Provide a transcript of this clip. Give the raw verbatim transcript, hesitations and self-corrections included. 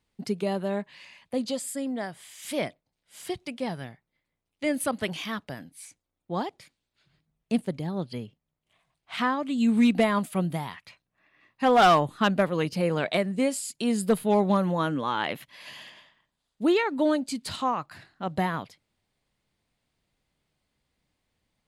together. They just seem to fit, fit together. Then something happens. What? Infidelity. How do you rebound from that? Hello, I'm Beverly Taylor, and this is the four one one Live. We are going to talk about